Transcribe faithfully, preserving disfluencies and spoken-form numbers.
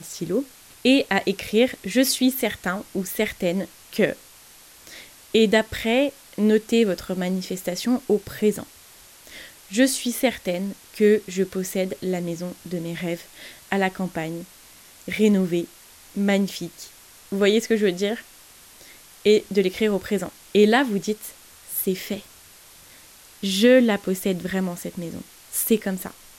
stylo et à écrire « je suis certain ou certaine que ». Et d'après, notez votre manifestation au présent. Je suis certaine que je possède la maison de mes rêves à la campagne, rénovée, magnifique. Vous voyez ce que je veux dire ? Et de l'écrire au présent. Et là, vous dites, c'est fait. Je la possède vraiment, cette maison. C'est comme ça.